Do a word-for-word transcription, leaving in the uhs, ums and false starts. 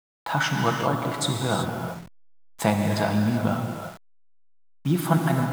Taschenuhr deutlich zu hören, zähnelte ein Lieber. Wie von einem